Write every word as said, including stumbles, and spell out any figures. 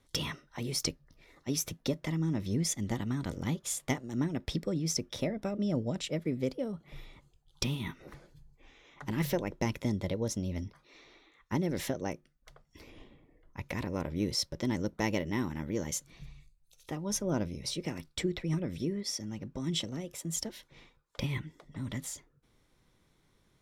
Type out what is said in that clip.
damn, I used to I used to get that amount of views and that amount of likes. That amount of people used to care about me and watch every video. Damn. And I felt like back then that it wasn't even, I never felt like I got a lot of views. But then I look back at it now and I realize that was a lot of views. You got like two, three hundred views and like a bunch of likes and stuff. Damn, no, that's,